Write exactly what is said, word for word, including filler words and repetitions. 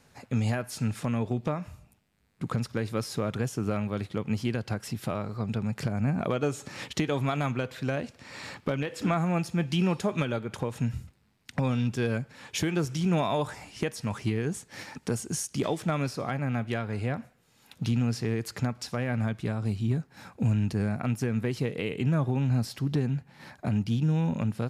im Herzen von Europa. Du kannst gleich was zur Adresse sagen, weil ich glaube, nicht jeder Taxifahrer kommt damit klar, ne? Aber das steht auf einem anderen Blatt vielleicht. Beim letzten Mal haben wir uns mit Dino Topmöller getroffen. Und äh, schön, dass Dino auch jetzt noch hier ist. Das ist, die Aufnahme ist so eineinhalb Jahre her. Dino ist ja jetzt knapp zweieinhalb Jahre hier. Und äh, Anselm, welche Erinnerungen hast du denn an Dino und was